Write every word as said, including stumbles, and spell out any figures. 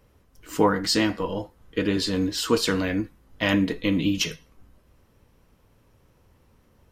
For example, it is in Switzerland and in Egypt.